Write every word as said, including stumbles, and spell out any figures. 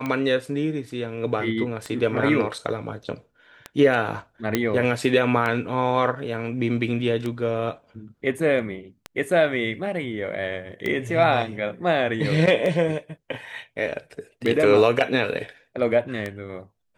pamannya sendiri sih yang ngebantu Si ngasih dia Mario, manor segala macam. Ya, yang Mario. ngasih dia manor, yang bimbing dia juga. It's a me. It's a me, Mario. Eh, it's your uncle, Mario. Ya, itu Beda mah logatnya lah ya. logatnya itu.